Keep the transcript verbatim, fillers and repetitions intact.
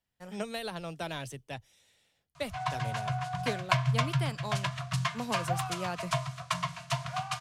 No meillähän on tänään sitten pettäminen. Kyllä. Ja miten on mahdollisesti jääty